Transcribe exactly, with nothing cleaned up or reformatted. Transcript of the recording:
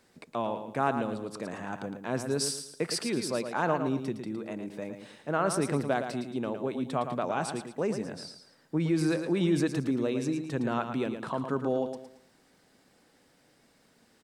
oh, God knows what's going to happen, as this excuse, like, I don't need to do anything. And honestly, it comes back to, you know, what you talked about last week, laziness. We use it, we use it to be lazy, to not be uncomfortable,